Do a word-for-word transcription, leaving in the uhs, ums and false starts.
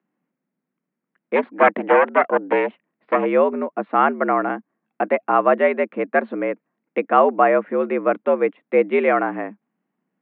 ਇਸ ਗੱਠਜੋੜ ਦਾ ਉਦੇਸ਼ ਸਹਿਯੋਗ ਨੂੰ ਆਸਾਨ ਬਣਾਉਣਾ ਅਤੇ ਆਵਾਜਾਈ ਦੇ ਖੇਤਰ ਸਮੇਤ ਟਿਕਾਊ ਬਾਇਓਫਿਊਲ ਦੀ ਵਰਤੋਂ ਵਿੱਚ ਤੇਜ਼ੀ ਲਿਆਉਣਾ ਹੈ।